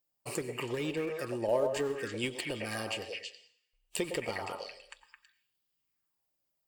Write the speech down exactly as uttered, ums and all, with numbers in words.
something greater and larger than you can imagine. Think about it.